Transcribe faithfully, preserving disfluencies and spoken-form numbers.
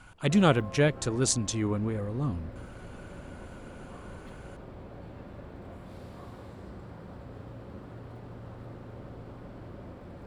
I do not object to listen to you when we are alone.